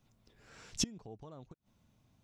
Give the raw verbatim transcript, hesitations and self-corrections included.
进口博览会。